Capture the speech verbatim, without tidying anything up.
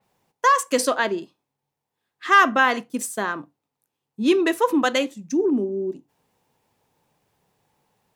taske so ari ha baali kirsama yimɓe fof mbaɗayto julmo wuuri.